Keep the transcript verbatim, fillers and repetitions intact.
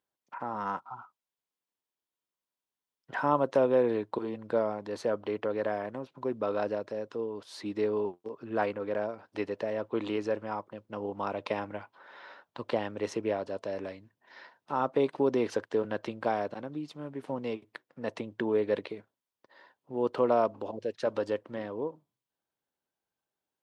हाँ। हाँ, मतलब अगर कोई इनका जैसे अपडेट वगैरह आया ना, उसमें कोई बग आ जाता है तो सीधे वो लाइन वगैरह दे देता है, या कोई लेज़र में आपने अपना वो मारा कैमरा, तो कैमरे से भी आ जाता है लाइन। आप एक वो देख सकते हो, नथिंग का आया था ना बीच में अभी फ़ोन, एक नथिंग टू ए करके, वो थोड़ा बहुत अच्छा बजट में है वो।